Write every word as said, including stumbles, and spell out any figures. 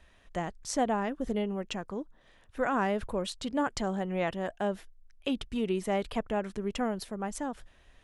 "That," said I, with an inward chuckle, for I, of course, did not tell Henrietta of eight beauties I had kept out of the returns for myself.